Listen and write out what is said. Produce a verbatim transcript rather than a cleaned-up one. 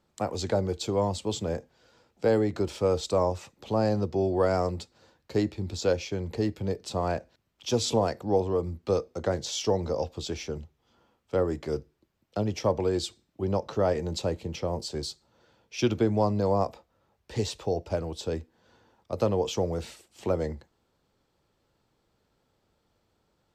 That was a game of two halves, wasn't it? Very good first half, playing the ball round, keeping possession, keeping it tight, just like Rotherham, but against stronger opposition. Very good. Only trouble is we're not creating and taking chances. Should have been one nil up. Piss poor penalty. I don't know what's wrong with Fleming.